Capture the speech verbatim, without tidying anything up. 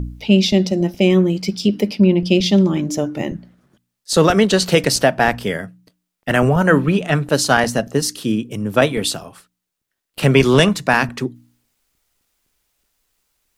patient and the family to keep the communication lines open. So let me just take a step back here, and I want to re-emphasize that this key, invite yourself, can be linked back to